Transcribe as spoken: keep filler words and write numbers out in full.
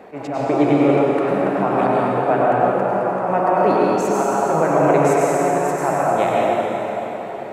Jampi ini menunjukkan kehamilan kepada matahari saat korban memeriksa kesehatannya.